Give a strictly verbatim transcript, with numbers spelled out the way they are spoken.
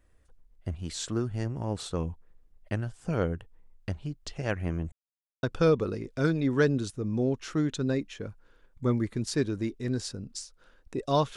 and he slew him also, and a third, and he tare him in. Hyperbole only renders them more true to nature when we consider the innocence, the after